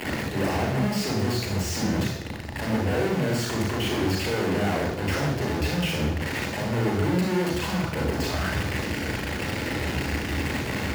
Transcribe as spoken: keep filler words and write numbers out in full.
The oddness of this conceit and the boldness with which it was carried out attracted attention and made a good deal of talk at the time.